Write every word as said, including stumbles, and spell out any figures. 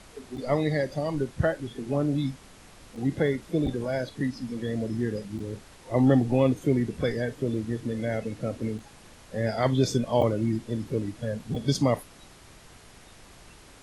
I only had time to practice for one week. And we played Philly the last preseason game of the year that year. I remember going to Philly to play at Philly against McNabb and company. And I was just in awe that we in Philly. And this is my